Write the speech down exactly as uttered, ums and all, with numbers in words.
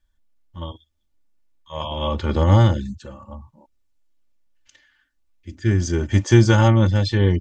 아, 아, 대단하네, 진짜. 비틀즈, 비틀즈 하면 사실